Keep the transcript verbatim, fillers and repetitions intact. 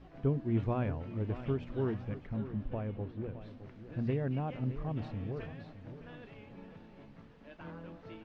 "Don't revile" are the first words that come from Pliable's lips, and they are not unpromising words.